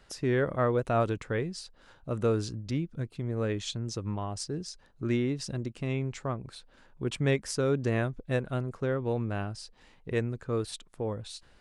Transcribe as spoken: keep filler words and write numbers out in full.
here are without a trace of those deep accumulations of mosses, leaves, and decaying trunks, which make so damp and unclearable mass in the coast forest.